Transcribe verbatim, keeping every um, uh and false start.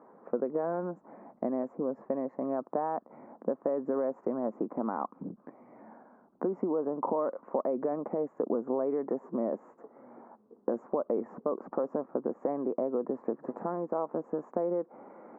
for the guns, and as he was finishing up that, the feds arrested him as he came out. Boosie was in court for a gun case that was later dismissed. That's what a spokesperson for the San Diego District Attorney's Office has stated.